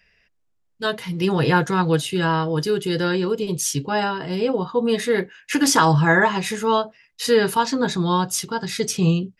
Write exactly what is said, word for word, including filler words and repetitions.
那肯定我要转过去啊，我就觉得有点奇怪啊，诶，我后面是是个小孩儿，还是说是发生了什么奇怪的事情？